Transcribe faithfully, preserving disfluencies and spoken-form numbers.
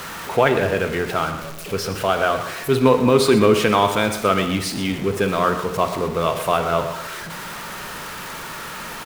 quite ahead of your time with some five out. It was mo mostly motion offense, but I mean, you, you within the article talked a little bit about five out.